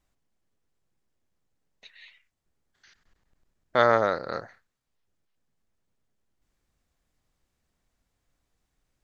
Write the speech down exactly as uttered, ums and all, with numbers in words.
Ha.